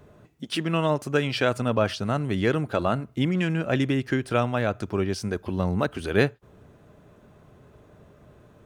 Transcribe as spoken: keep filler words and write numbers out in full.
iki bin on altıda inşaatına başlanan ve yarım kalan Eminönü Ali Beyköy tramvay hattı projesinde kullanılmak üzere